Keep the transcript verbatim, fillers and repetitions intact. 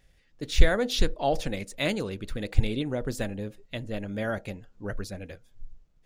The chairmanship alternates annually between a Canadian representative and an American representative.